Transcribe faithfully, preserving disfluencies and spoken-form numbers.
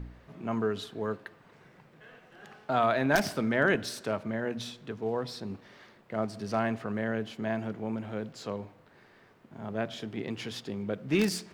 numbers work. Uh, and that's the marriage stuff, marriage, divorce, and God's design for marriage, manhood, womanhood. So uh, that should be interesting. But these